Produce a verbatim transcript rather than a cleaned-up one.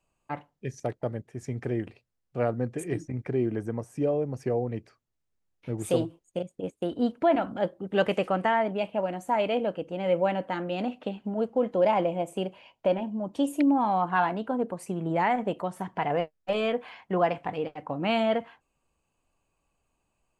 Exactamente, es increíble. Realmente Sí, es increíble, es demasiado, demasiado bonito. Me gusta mucho. sí, sí, sí, sí. Y bueno, eh, lo que te contaba del viaje a Buenos Aires, lo que tiene de bueno también es que es muy cultural, es decir, tenés muchísimos abanicos de posibilidades de cosas para ver, lugares para ir a comer.